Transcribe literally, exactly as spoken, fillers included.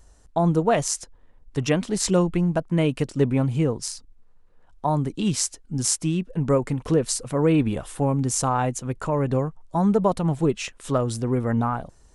On the west, the gently sloping but naked Libyan hills. On the east, the steep and broken cliffs of Arabia form the sides of a corridor on the bottom of which flows the river Nile.